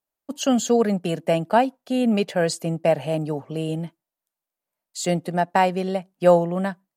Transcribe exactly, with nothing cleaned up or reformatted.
Kutsun suurin piirtein kaikkiin Midhurstin perheen juhliin. Syntymäpäiville, jouluna,